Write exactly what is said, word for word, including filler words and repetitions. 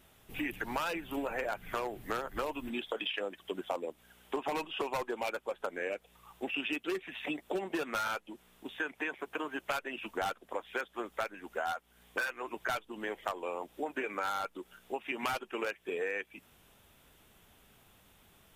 Isso é mais uma reação, né? Não do ministro Alexandre que estou me falando. Estou falando do senhor Valdemar da Costa Neto, um sujeito, esse sim, condenado, com sentença transitada em julgado, com processo transitado em julgado, né? no, no caso do Mensalão, condenado, confirmado pelo S T F.